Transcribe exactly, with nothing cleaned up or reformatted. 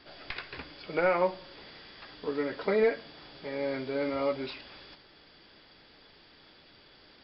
So now we're going to clean it, and then I'll just